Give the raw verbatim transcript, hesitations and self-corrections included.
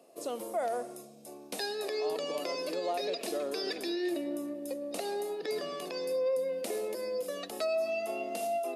some fur, I'm gonna feel like a jerk.